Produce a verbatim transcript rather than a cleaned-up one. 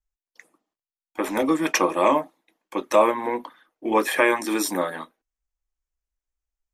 "Pewnego wieczora poddałem mu, ułatwiając wyznania."